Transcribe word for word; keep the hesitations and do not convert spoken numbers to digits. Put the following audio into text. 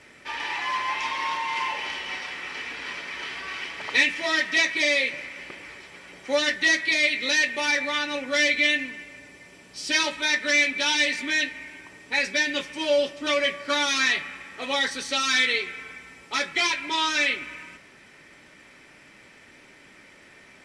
And for a decade, for a decade led by Ronald Reagan, self-aggrandizement has been the full-throated cry of our society. I've got mine.